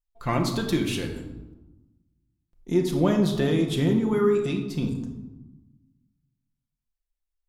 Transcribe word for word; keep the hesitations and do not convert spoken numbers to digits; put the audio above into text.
Constitution. It's Wednesday, January eighteenth.